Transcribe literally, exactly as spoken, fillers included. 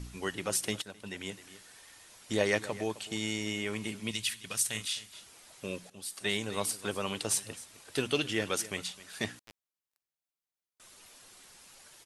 engordei bastante na pandemia. E aí acabou que eu me identifiquei bastante com, com os treinos, nossa, tô levando muito a sério. Eu treino todo dia, basicamente.